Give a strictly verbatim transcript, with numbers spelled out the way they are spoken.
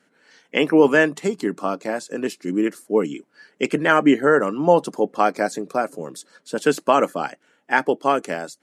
Anchor will then take your podcast and distribute it for you. It can now be heard on multiple podcasting platforms such as Spotify, Apple Podcasts,